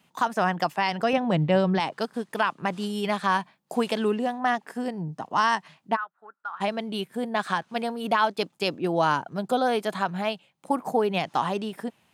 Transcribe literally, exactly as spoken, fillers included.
ความสัมพันธ์กับแฟนก็ยังเหมือนเดิมแหละก็คือกลับมาดีนะคะคุยกันรู้เรื่องมากขึ้นแต่ว่าดาวพุธต่อให้มันดีขึ้นนะคะมันยังมีดาวเจ็บๆอยู่อ่ะมันก็เลยจะทำให้พูดคุยเนี่ยต่อให้ดีขึ้น